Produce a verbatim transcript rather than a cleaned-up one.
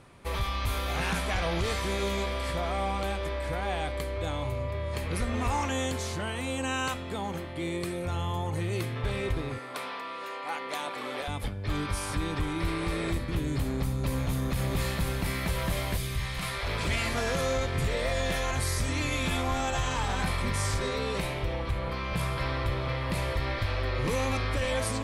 I got a wake-up call at the crack of dawn. There's a morning train I'm gonna get on. Hey baby, I got the Alphabet City blues. I came up here to see what I could see. Oh, but there's